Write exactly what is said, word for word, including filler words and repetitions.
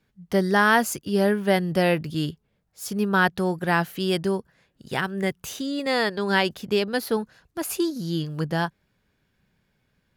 "ꯗ last ꯑꯦꯌꯔꯕꯦꯟꯗꯔ"ꯒꯤ cinematography ꯑꯗꯨ ꯌꯥꯝꯅ ꯊꯤꯅ ꯅꯨꯡꯉꯥꯏꯈꯤꯗꯦ ꯑꯃꯁꯨꯡ ꯃꯁꯤ ꯌꯦꯡꯕꯗ